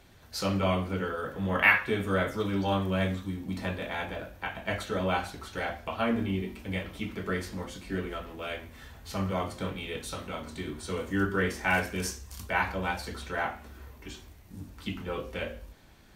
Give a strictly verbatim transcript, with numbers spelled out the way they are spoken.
Some dogs that are more active or have really long legs, we, we tend to add that extra elastic strap behind the knee to, again, keep the brace more securely on the leg. Some dogs don't need it, some dogs do. So if your brace has this back elastic strap, just keep note that